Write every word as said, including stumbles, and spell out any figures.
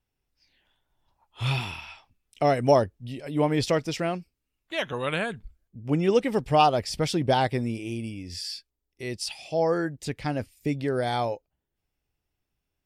All right, Mark, you, you want me to start this round? Yeah, go right ahead. When you're looking for products, especially back in the eighties, it's hard to kind of figure out